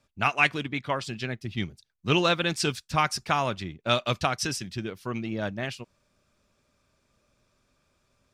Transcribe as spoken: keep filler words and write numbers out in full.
not likely to be carcinogenic to humans. Little evidence of toxicology, uh, of toxicity to the from the uh, National